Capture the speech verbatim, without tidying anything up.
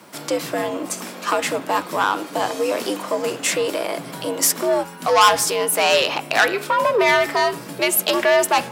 different cultural background, but we are equally treated in the school. A lot of students say, hey, are you from America, Miss Ingers? Like,